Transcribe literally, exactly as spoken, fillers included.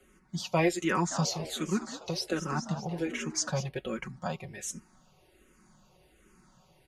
Ich weise die Auffassung zurück, dass der Rat dem Umweltschutz keine Bedeutung beigemessen.